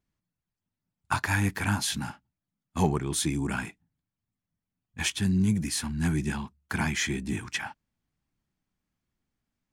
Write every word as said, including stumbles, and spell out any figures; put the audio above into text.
Aká je krásna, hovoril si Juraj. Ešte nikdy som nevidel krajšie dievča.